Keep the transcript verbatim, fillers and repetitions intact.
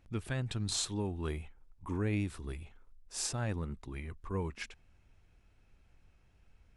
The phantom slowly, gravely, silently approached.